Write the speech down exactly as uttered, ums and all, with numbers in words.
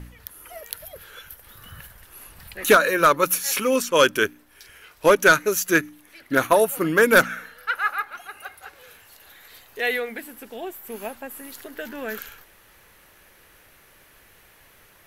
Tja, Ella, was ist los heute? Heute hast du einen Haufen Männer. Ja, Junge, bist du zu groß zu, wa? Passt du nicht drunter durch.